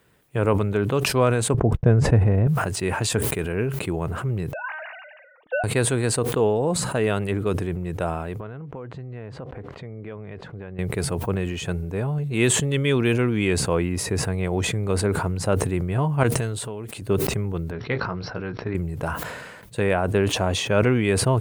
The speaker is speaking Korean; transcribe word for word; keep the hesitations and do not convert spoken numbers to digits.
여러분들도 주 안에서 복된 새해 맞이하셨기를 기원합니다. 계속해서 또 사연 읽어드립니다. 이번에는 버지니아에서 백진경 애청자님께서 보내주셨는데요. 예수님이 우리를 위해서 이 세상에 오신 것을 감사드리며 할텐서울 기도팀 분들께 감사를 드립니다. 저희 아들 자시아를 위해서